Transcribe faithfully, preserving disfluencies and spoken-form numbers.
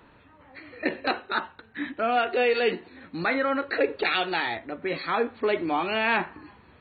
nó cây lên mấy nó nó khơi chào này đặc biệt hỏi flake món á